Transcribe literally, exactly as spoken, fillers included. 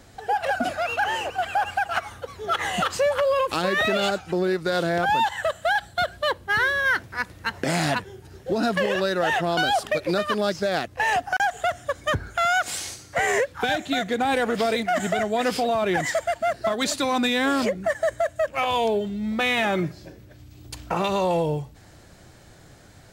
She's a little I cannot believe that happened. Bad. We'll have more later, I promise, oh but nothing gosh. like that. Thank you. Good night, everybody. You've been a wonderful audience. Are we still on the air? Oh, man. Oh.